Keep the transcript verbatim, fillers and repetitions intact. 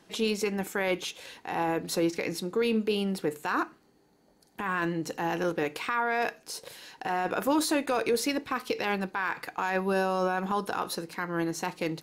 veggies in the fridge, um, so he's getting some green beans with that, and a little bit of carrot. Um, I've also got, you'll see the packet there in the back, I will um, hold that up to the camera in a second.